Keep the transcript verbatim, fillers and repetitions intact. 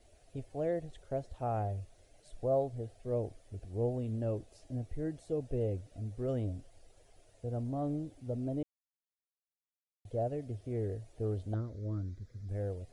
He flared his crest high, swelled his throat with rolling notes, and appeared so big and brilliant that among the many gathered to hear there was not one to compare with him.